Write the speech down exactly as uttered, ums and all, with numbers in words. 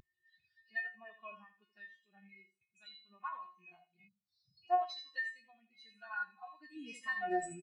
I nawet moja koleżanka też, która mnie zainformowała o tym razem. I to właśnie tutaj w tym momencie się znalazłam. A w ogóle nie jest każdym razem